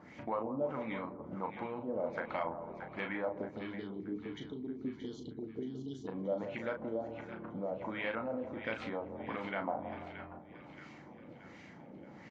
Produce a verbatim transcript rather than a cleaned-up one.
Cuando una reunión no pudo llevarse a cabo debido a que los dieciocho congresistas estatales de la legislatura no acudieron a la citación programada.